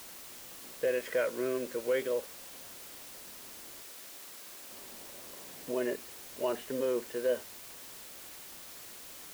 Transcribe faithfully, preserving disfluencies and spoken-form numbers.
that it's got room to wiggle when it wants to move to the